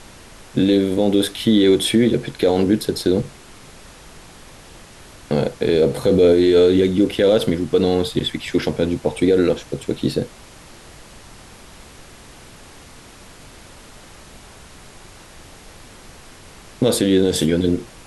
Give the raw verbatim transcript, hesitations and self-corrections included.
Lewandowski est au-dessus, il a plus de quarante buts cette saison. Ouais. Et après, bah, il y a, il y a Guillaume Queiroz, mais il joue pas dans. C'est celui qui joue au championnat du Portugal, là, je sais pas, tu vois qui c'est. Non, c'est Lionel, c'est Lionel.